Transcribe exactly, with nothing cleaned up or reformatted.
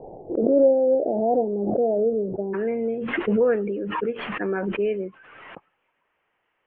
ujye urebe ahari amatora y'ibizamini ubundi ukurikize amabwiriza